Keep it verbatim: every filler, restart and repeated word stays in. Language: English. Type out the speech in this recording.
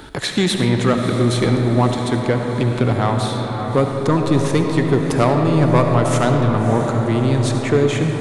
Excuse me, interrupted Lucien, who wanted to get into the house. But don't you think you could tell me about my friend in a more convenient situation?